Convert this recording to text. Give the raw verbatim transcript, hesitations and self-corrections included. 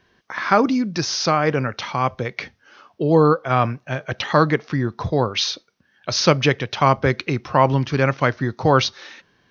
how do you decide on a topic or um, a, a target for your course, a subject, a topic, a problem to identify for your course?